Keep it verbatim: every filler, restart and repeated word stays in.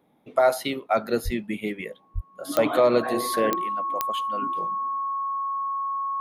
"Passive-aggressive behavior," the psychologist said in a professional tone.